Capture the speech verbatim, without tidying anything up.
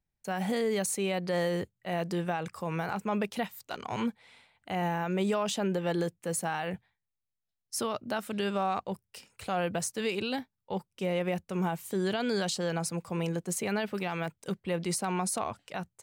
så här, hej jag ser dig, eh, du är välkommen. Att man bekräftar någon. Eh, men jag kände väl lite så här, så där får du vara och klara det bäst du vill. Och eh, jag vet de här fyra nya tjejerna som kom in lite senare i programmet upplevde ju samma sak. Att